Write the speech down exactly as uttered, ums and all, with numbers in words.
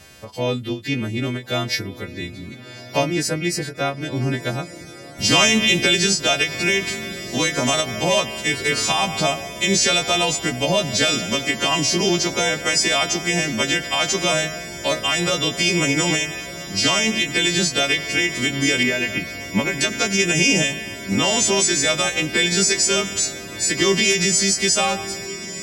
बकौल दो तीन महीनों में काम शुरू कर देगी। कौमी असेंबली से खिताब में उन्होंने कहा, जॉइंट इंटेलिजेंस डायरेक्टरेट वो एक हमारा बहुत एक, एक ख्वाब था, इंशाअल्लाह ताला उस पर बहुत जल्द बल्कि काम शुरू हो चुका है, पैसे आ चुके हैं, बजट आ चुका है और आइंदा दो तीन महीनों में joint intelligence directorate will be a reality. मगर जब तक ये नहीं है, नौ सौ से ज्यादा इंटेलिजेंस एक्सपर्ट्स सिक्योरिटी एजेंसीज के साथ